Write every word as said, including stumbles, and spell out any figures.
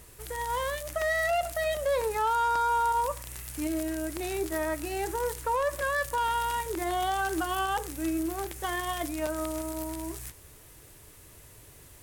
Thanks India, you need to give the scores not fine down by Greenwood side, yo.